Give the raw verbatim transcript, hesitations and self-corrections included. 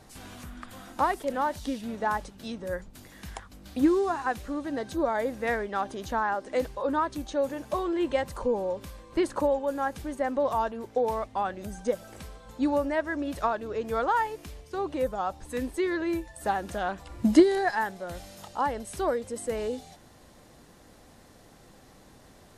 I cannot give you that either. You have proven that you are a very naughty child, and naughty children only get coal. This coal will not resemble Anu or Anu's dick. You will never meet Anu in your life, so give up. Sincerely, Santa. Dear Amber, I am sorry to say